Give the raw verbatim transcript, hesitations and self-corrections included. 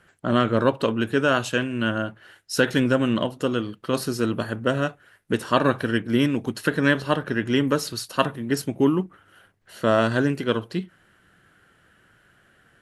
انا جربته قبل كده عشان آه، السايكلينج ده من افضل الكلاسز اللي بحبها. بتحرك الرجلين، وكنت فاكر ان هي بتحرك الرجلين بس بس بتحرك الجسم كله. فهل انت جربتيه؟